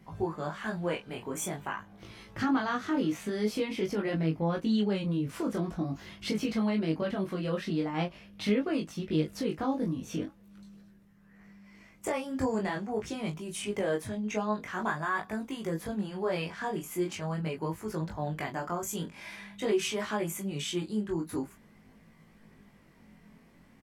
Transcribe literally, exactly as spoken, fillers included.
护和捍卫美国宪法。卡马拉·哈里斯宣誓就任美国第一位女副总统，使其成为美国政府有史以来职位级别最高的女性。在印度南部偏远地区的村庄卡马拉，当地的村民为哈里斯成为美国副总统感到高兴。这里是哈里斯女士印度祖父